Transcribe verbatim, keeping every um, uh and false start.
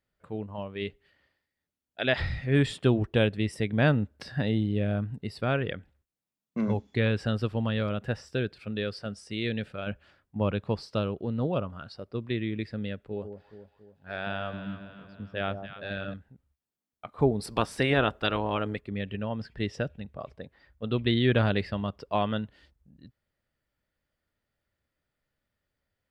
har vi, eller hur stort är ett visst segment i, i Sverige? Mm. Och eh, sen så får man göra tester utifrån det och sen se ungefär vad det kostar att, att nå de här. Så att då blir det ju liksom mer på eh, som säga, eh, auktionsbaserat där och har en mycket mer dynamisk prissättning på allting. Och då blir ju det här liksom att ja men